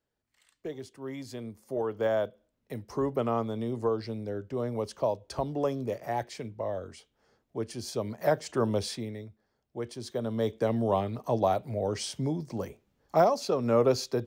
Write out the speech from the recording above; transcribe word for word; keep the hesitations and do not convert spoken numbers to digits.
Biggest reason for that improvement on the new version, they're doing what's called tumbling the action bars, which is some extra machining, which is going to make them run a lot more smoothly. I also noticed a